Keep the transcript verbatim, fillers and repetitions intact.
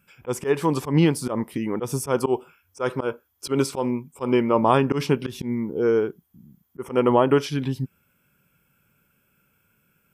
das Geld für unsere Familien zusammenkriegen. Und das ist halt so, sag ich mal, zumindest von, von dem normalen durchschnittlichen, äh, von der normalen durchschnittlichen